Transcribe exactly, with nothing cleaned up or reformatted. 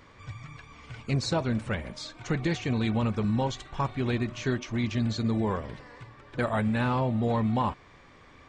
In southern France, traditionally one of the most populated church regions in the world, there are now more mosques